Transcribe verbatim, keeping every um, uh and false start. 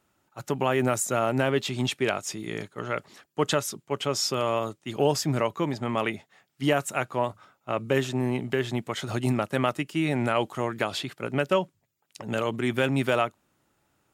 A to bola jedna z uh, najväčších inšpirácií. Akože počas, počas uh, tých osem rokov my sme mali viac ako uh, bežný, bežný počet hodín matematiky na úkor ďalších predmetov. My robili veľmi veľa